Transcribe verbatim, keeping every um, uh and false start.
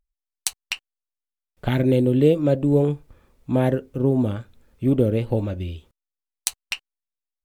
Kar neno lee maduong' mar Ruma yudore Homa Bay.